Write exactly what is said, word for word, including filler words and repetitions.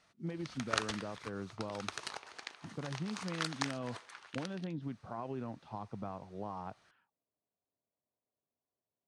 maybe some veterans out there as well. But I think, man, you know, one of the things we probably don't talk about a lot